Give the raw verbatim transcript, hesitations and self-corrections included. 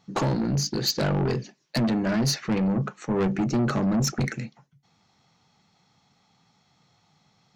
Comments to start with, and a nice framework for repeating comments quickly.